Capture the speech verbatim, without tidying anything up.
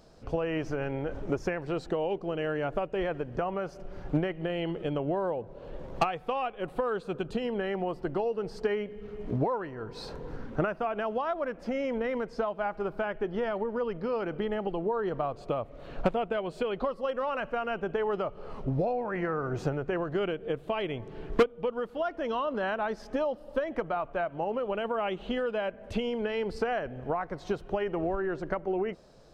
Plays in the San Francisco, Oakland area. I thought they had the dumbest nickname in the world. I thought at first that the team name was the Golden State Warriors. And I thought, now why would a team name itself after the fact that, yeah, we're really good at being able to worry about stuff? I thought that was silly. Of course, later on I found out that they were the Warriors and that they were good at, at fighting. But, but reflecting on that, I still think about that moment whenever I hear that team name said. Rockets just played the Warriors a couple of weeks